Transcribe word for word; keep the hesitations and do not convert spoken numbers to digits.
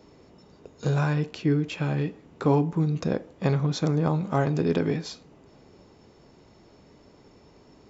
Lai Kew Chai, Goh Boon Teck and Hossan Leong Are in The Database